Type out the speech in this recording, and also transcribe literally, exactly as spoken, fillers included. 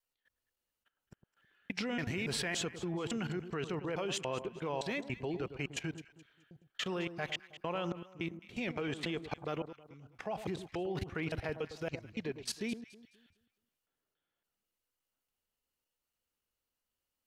Adrian he the sense of who was a repost God and people the people actually not only him posed the but prophet his ball priest had but they needed see